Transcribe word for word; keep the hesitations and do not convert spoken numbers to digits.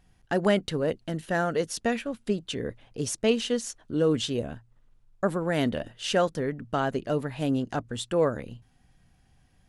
I went to it and found its special feature a spacious loggia, or veranda, sheltered by the overhanging upper story.